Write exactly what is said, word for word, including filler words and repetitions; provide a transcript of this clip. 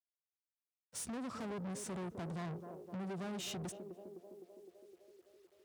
Снова холодный сырой подвал, навевающий без...